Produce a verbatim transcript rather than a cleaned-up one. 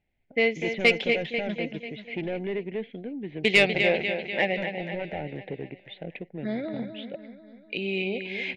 Geçen arkadaşlar da gitmiş. Sinemleri biliyorsun değil mi bizim? Biliyorum biliyorum. Evet, evet. Onlar da aynı otele gitmişler. Çok memnun kalmışlar. İyi.